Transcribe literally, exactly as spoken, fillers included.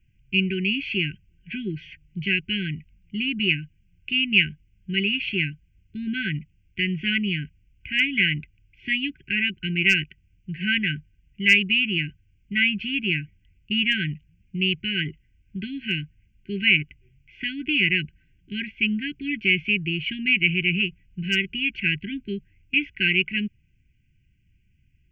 Indonesia, रूस, Japan, Libya, Kenya, Malaysia, Oman, Tanzania, Thailand, संयुक्त अरब अमीरात, घाना, लाइबेरिया, नाइजीरिया, ईरान, नेपाल, दोहा, Kuwait, Saudi अरब और Singapore जैसे देशों में रह रहे भारतीय छात्रों को इस कार्यक्रम